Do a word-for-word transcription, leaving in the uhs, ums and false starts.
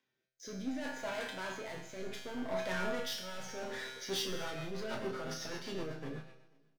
Zu dieser Zeit war sie ein Zentrum auf der Handelsstraße zwischen Ragusa und Konstantinopel.